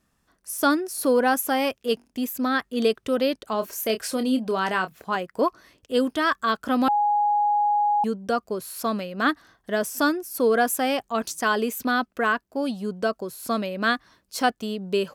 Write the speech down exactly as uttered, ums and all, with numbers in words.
सन् सोह्र सय एकतिसमा इलेक्टोरेट अफ सेक्सोनीद्वारा भएको एउटा आक्रमणकारी युद्धको समयमा र सन् सोह्र सय अठचालिसमा प्रागको युद्धको समयमा क्षति बेहोर्छ।